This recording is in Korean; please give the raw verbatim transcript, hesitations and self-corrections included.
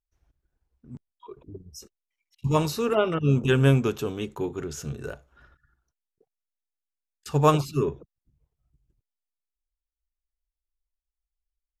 소방수라는 별명도 좀 있고 그렇습니다. 소방수.